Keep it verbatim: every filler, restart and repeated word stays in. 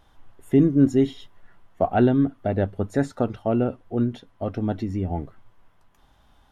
finden sich vor allem bei der Prozesskontrolle und Automatisierung.